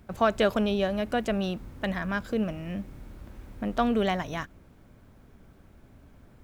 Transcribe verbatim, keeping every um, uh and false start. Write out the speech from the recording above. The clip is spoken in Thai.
พอเจอคนเยอะๆงั้นก็จะมีปัญหามากขึ้นเหมือนมันต้องดูแลหลายอย่าง